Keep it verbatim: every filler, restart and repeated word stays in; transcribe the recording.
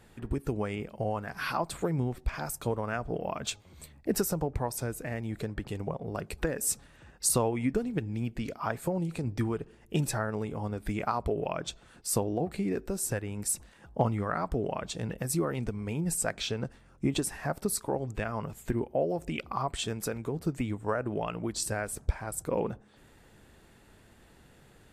with the way on how to remove passcode on Apple Watch. It's a simple process and you can begin well like this. So you don't even need the iPhone, you can do it entirely on the Apple Watch. So locate the settings on your Apple Watch, and as you are in the main section, you just have to scroll down through all of the options and go to the red one which says passcode.